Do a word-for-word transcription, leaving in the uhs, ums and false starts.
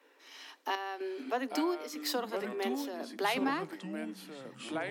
Um, wat ik doe, is ik zorg dat ik mensen blij maak.